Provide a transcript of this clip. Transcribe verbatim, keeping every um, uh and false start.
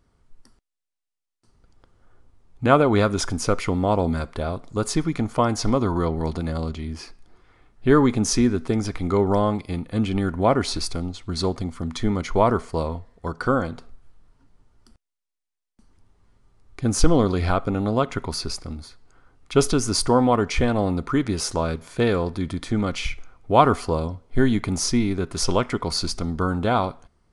Now that we have this conceptual model mapped out, let's see if we can find some other real-world analogies. Here we can see the things that can go wrong in engineered water systems resulting from too much water flow, or current, can similarly happen in electrical systems. Just as the stormwater channel in the previous slide failed due to too much water flow, here you can see that this electrical system burned out